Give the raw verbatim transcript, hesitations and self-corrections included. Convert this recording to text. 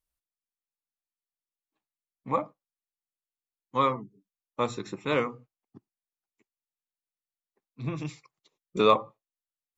Ouais, ouais, ah, c'est exceptionnel, hein. C'est ça.